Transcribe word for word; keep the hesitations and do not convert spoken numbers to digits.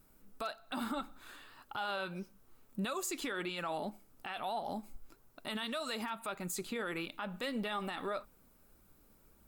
But um, no security at all, at all. And I know they have fucking security. I've been down that road.